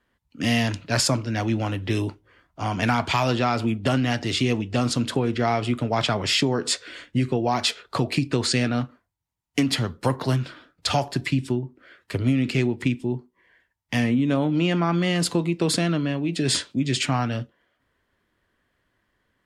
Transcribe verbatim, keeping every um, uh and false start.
man, that's something that we want to do. Um, and I apologize. We've done that this year. We've done some toy drives. You can watch our shorts. You can watch Coquito Santa enter Brooklyn, talk to people, communicate with people. And, you know, me and my man's Coquito Santa, man, we just, we just trying to